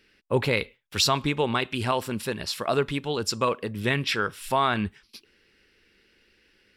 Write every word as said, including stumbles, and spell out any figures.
Okay, for some people, it might be health and fitness. For other people, it's about adventure, fun,